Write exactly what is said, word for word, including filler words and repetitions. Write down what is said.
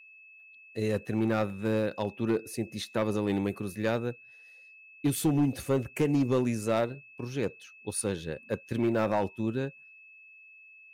a determinada altura sentiste que estavas ali numa encruzilhada. Eu sou muito fã de canibalizar projetos, ou seja, a determinada altura